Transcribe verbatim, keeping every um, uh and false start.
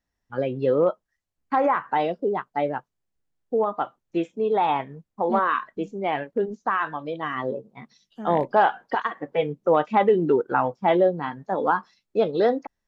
อะไรเยอะถ้าอยากไปก็คืออยากไปแบบพวกแบบดิสนีย์แลนด์เพราะว่าอืมดิสนีย์แลนด์มันเพิ่งสร้างมาไม่นานอะไรเงี้ยโอ้ใช่ก็ก็อาจจะเป็นตัวแค่ดึงดูดเราแค่เรื่องนั้นแต่ว่าอย่างเรื่อง